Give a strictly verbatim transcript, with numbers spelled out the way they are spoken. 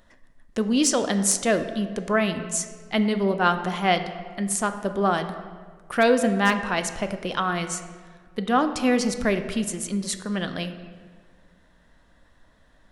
The weasel and stoat eat the brains, and nibble about the head, and suck the blood. Crows and magpies peck at the eyes. The dog tears his prey to pieces indiscriminately.